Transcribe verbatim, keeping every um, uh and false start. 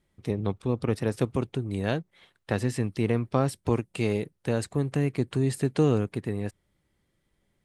que no pudo aprovechar esta oportunidad, te hace sentir en paz porque te das cuenta de que tuviste todo lo que tenías.